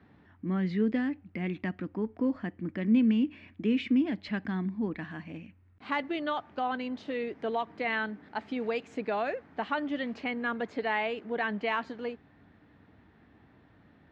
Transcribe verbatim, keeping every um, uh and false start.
मौजूदा डेल्टा प्रकोप को खत्म करने में देश में अच्छा काम हो रहा है। Had we not gone into the lockdown a few weeks ago, the one hundred ten number today would undoubtedly